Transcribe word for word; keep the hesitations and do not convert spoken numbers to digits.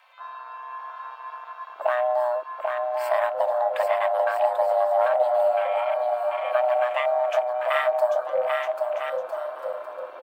quando sarò venuto nella memoria delle memorie, quando mi avranno giudicato, giudicato, giudicato.